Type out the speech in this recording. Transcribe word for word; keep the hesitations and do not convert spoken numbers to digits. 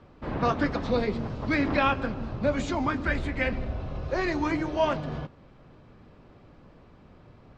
I'll take a plane. We've got them. Never show my face again. Anywhere you want.